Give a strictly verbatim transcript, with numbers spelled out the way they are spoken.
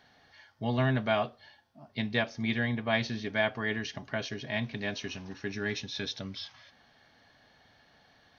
We'll learn about in-depth metering devices, evaporators, compressors, and condensers in refrigeration systems.